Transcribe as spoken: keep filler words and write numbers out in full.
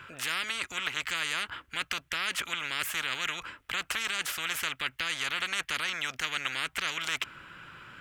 ಜಾಮಿ ಉಲ್ ಹಿಕಾಯ ಮತ್ತು ತಾಜ್ ಉಲ್ ಮಾಸಿರ್ ಅವರು ಪೃಥ್ವಿರಾಜ್ ಸೋಲಿಸಲ್ಪಟ್ಟ ಎರಡನೇ ತರೈನ್ ಯುದ್ಧವನ್ನು ಮಾತ್ರ ಉಲ್ಲೇಖ